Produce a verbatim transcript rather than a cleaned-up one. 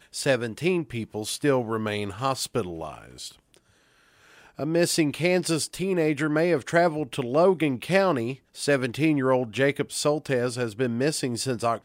seventeen people still remain hospitalized. A missing Kansas teenager may have traveled to Logan County. seventeen-year-old Jacob Soltesz has been missing since October